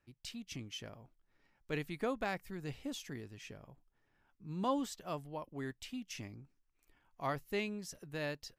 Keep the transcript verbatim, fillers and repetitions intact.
a teaching show. But if you go back through the history of the show, most of what we're teaching are things that